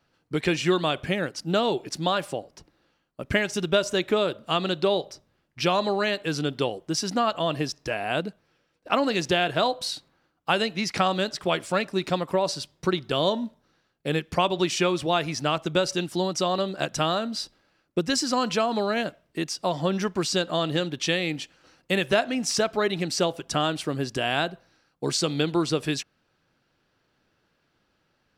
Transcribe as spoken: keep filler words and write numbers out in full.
because you're my parents. No, it's my fault. My parents did the best they could. I'm an adult. John Morant is an adult. This is not on his dad. I don't think his dad helps. I think these comments, quite frankly, come across as pretty dumb, and it probably shows why he's not the best influence on him at times. But this is on John Morant. It's one hundred percent on him to change. And if that means separating himself at times from his dad or some members of his